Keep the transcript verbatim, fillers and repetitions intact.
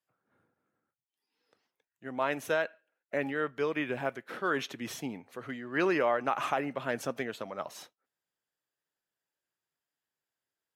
your mindset, and your ability to have the courage to be seen for who you really are, not hiding behind something or someone else.